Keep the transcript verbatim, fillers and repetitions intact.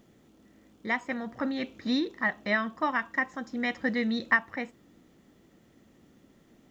Là, c'est mon premier pli et encore à quatre centimètres et demi après.